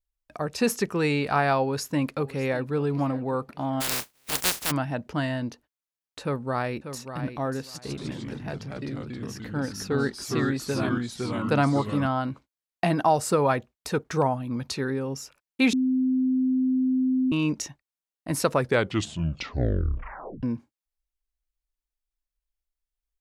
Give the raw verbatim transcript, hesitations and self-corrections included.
artistically, I always think, okay, I really want to work on. I had planned to write, to write an artist statement that had to do with this current ser- series that I'm that I'm working on, and also I took drawing materials, paint, and stuff like that, just in tone.